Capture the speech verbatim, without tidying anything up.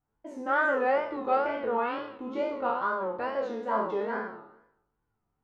ना हांवें तुका तें ड्रॉइंग तुजें तुका आवडटा तशें जावचें ना.